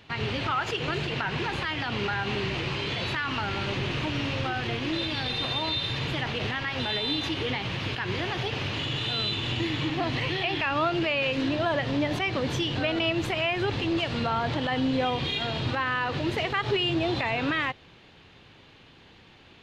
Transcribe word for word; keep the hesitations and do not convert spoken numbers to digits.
Hành thì khó, chị vẫn chị bảo là sai lầm mà mình tại sao mà không đến chỗ xe đạp điện Lan Anh mà lấy như chị này, chị cảm thấy rất là thích. Ừ. Em cảm ơn về những lời nhận xét của chị. Ừ. Bên em sẽ rút kinh nghiệm thật là nhiều. Ừ. Và cũng sẽ phát huy những cái mà